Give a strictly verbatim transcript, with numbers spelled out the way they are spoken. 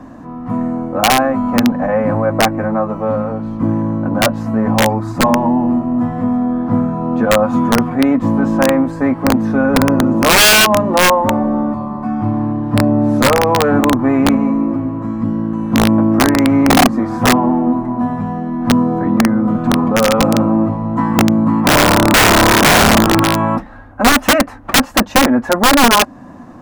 like an A, and we're back in another verse, and that's the whole song. Just repeats the same sequences all along, so it'll be a pretty easy song for you to learn. And that's it, that's the tune. It's a really nice